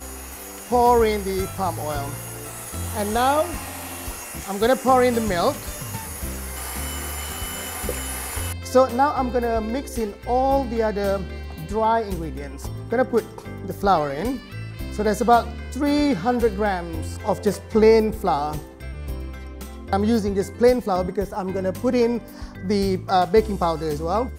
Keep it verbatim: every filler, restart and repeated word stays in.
pour in the palm oil. And now I'm gonna pour in the milk. So now I'm gonna mix in all the other dry ingredients. I'm gonna put the flour in. So that's about three hundred grams of just plain flour. I'm using just plain flour because I'm gonna put in the uh, baking powder as well.